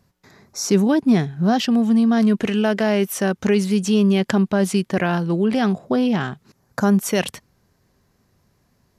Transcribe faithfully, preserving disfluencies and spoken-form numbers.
Сегодня вашему вниманию предлагается произведение композитора Лу Лянхуэя «Концерт